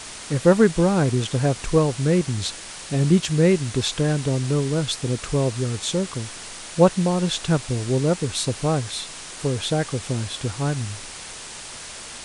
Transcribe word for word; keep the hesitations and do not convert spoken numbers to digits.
If every bride is to have twelve maidens, and each maiden to stand on no less than a twelve-yard circle, what modest temple will ever suffice for a sacrifice to Hymen?